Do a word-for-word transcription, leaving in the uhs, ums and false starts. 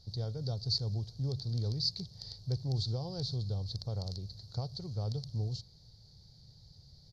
Tajā gadā tas jau būtu ļoti lieliski, bet mūsu galvenais uzdevums ir parādīt, ka katru gadu mūsu